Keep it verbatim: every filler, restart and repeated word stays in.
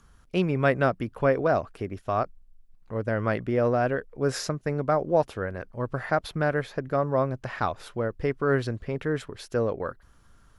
Amy might not be quite well, Katie thought. Or there might be a letter with something about Walter in it, or perhaps matters had gone wrong at the house, where paperers and painters were still at work.